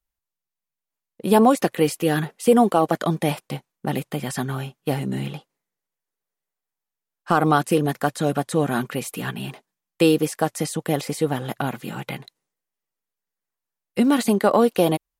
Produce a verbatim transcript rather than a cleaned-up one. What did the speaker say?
Ja muista, Christian, sinun kaupat on tehty, välittäjä sanoi ja hymyili. Harmaat silmät katsoivat suoraan Christianiin. Tiivis katse sukelsi syvälle arvioiden. Ymmärsinkö oikein,